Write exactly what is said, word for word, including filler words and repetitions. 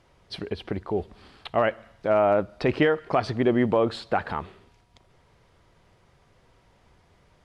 It's, it's pretty cool. All right, uh, take care. classic v w bugs dot com.